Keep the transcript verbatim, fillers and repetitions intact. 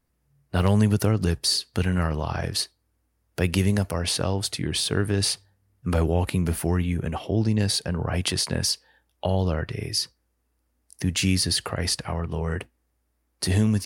not only with our lips, but in our lives, by giving up ourselves to your service and by walking before you in holiness and righteousness all our days. Through Jesus Christ our Lord, to whom with